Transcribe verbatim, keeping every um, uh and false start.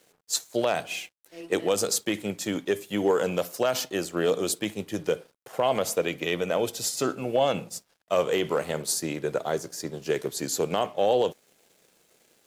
It's flesh. It wasn't speaking to if you were in the flesh, Israel. It was speaking to the promise that he gave, and that was to certain ones of Abraham's seed and to Isaac's seed and Jacob's seed. So not all of